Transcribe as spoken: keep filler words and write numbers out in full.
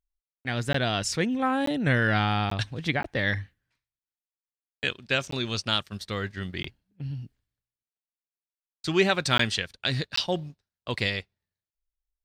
Now, is that a swing line, or uh, what you got there? It definitely was not from Storage Room B. Mm-hmm. So we have a time shift. I, how, okay.